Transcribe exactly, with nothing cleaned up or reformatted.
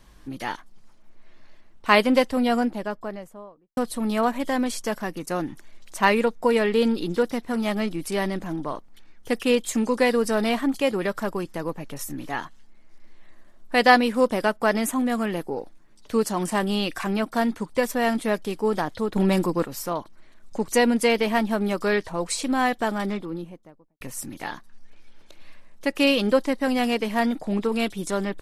입니다. 바이든 대통령은 백악관에서 루터 총리와 회담을 시작하기 전 자유롭고 열린 인도태평양을 유지하는 방법, 특히 중국의 도전에 함께 노력하고 있다고 밝혔습니다. 회담 이후 백악관은 성명을 내고 두 정상이 강력한 북대서양조약기구 나토 동맹국으로서 국제 문제에 대한 협력을 더욱 심화할 방안을 논의했다고 밝혔습니다. 특히 인도태평양에 대한 공동의 비전을